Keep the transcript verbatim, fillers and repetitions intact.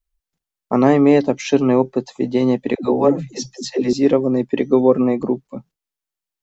Она имеет обширный опыт ведения переговоров и специализированные переговорные группы.